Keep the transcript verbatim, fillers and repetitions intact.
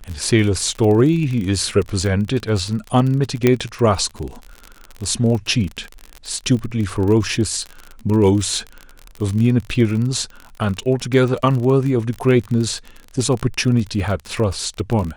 In the sailor's story, he is represented as an unmitigated rascal, a small cheat, stupidly ferocious, morose, of mean appearance, and altogether unworthy of the greatness this opportunity had thrust upon